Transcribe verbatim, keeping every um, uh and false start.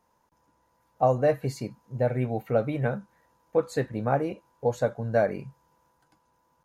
El dèficit de riboflavina pot ser primari o secundari.